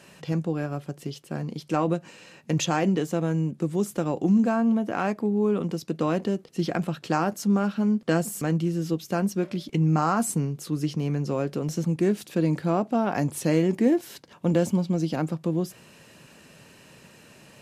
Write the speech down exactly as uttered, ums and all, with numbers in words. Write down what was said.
temporärer Verzicht sein. Ich glaube, entscheidend ist aber ein bewussterer Umgang mit Alkohol und das bedeutet, sich einfach klar zu machen, dass man diese Substanz wirklich in Maßen zu sich nehmen sollte. Und es ist ein Gift für den Körper, ein Zellgift und das muss man sich einfach bewusst